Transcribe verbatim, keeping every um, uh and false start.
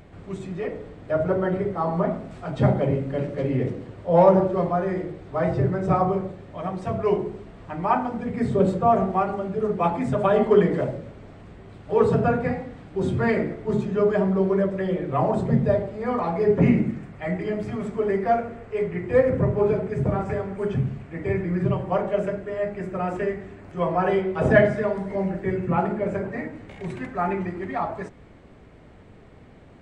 कुछ चीजें डेवलपमेंट के काम में अच्छा करी कर, करी है। और जो हमारे वाइस चेयरमैन साहब और हम सब लोग हनुमान मंदिर की स्वच्छता और हनुमान मंदिर और बाकी सफाई को लेकर और सतर्क है। उसमें कुछ चीजों में हम लोगों ने अपने राउंड्स भी तय किए और आगे भी एनडीएमसी उसको लेकर एक डिटेल्ड प्रपोजल, किस तरह से हम कुछ डिटेल डिवीजन ऑफ वर्क कर सकते हैं, किस तरह से जो हमारे असेट्स हैं उनको हम डिटेल प्लानिंग कर सकते हैं, उसकी प्लानिंग लेके भी आपके